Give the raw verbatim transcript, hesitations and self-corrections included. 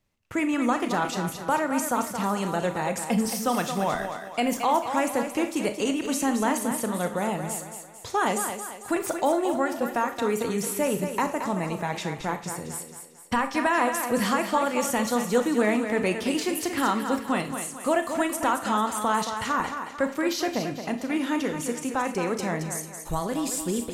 Premium luggage options, buttery soft Italian leather bags, and so much more. And is all priced at fifty to eighty percent less than similar brands. Plus, Quince only works with factories that use safe and ethical manufacturing practices. Pack your bags with high-quality essentials you'll be wearing for vacations to come with Quince. Go to quince.com slash pack for free shipping and three hundred sixty-five day returns. Quality sleep